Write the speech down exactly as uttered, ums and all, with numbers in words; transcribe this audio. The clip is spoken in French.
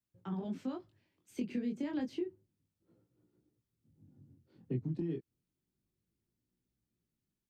un renfort sécuritaire là-dessus? Écoutez...